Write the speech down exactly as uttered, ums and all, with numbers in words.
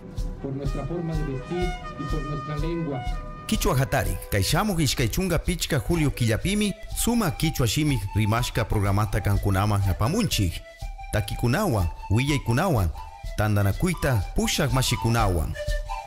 por nuestra forma de vestir y por nuestra lengua. Quichua hatarik, kaishamuk ishkaichunga pichka Julio Quillapimi, suma quichua shimik rimashka programata kankunama apamunchik, takikunawan, willay kunawan, tandanakuita pushak mashikunawan.